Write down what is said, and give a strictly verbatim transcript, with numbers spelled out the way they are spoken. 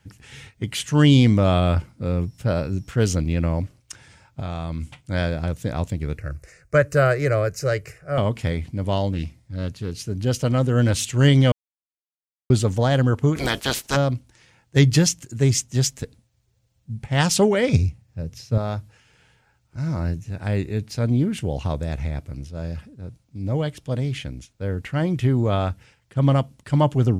extreme uh, uh, prison, you know. Um, I, I'll, th- I'll think of the term. But, uh, you know, it's like, oh, okay, Navalny. Uh, it's just another in a string of, of Vladimir Putin that just, um, they just, they just pass away. It's, uh, oh, it, I, it's unusual how that happens. I, uh, no explanations. They're trying to uh, come up, come up with a